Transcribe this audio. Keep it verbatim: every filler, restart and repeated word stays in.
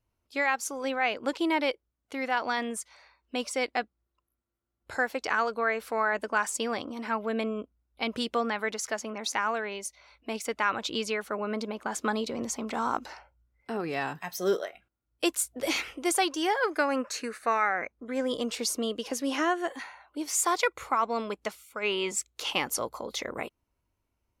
You're absolutely right. Looking at it through that lens makes it a perfect allegory for the glass ceiling and how women and people never discussing their salaries makes it that much easier for women to make less money doing the same job. Oh, yeah. Absolutely. It's this idea of going too far really interests me because we have we have such a problem with the phrase cancel culture right